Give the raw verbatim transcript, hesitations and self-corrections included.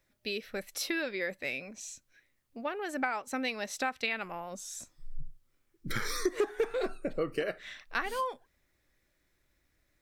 beef with two of your things. One was about something with stuffed animals. Okay. I don't...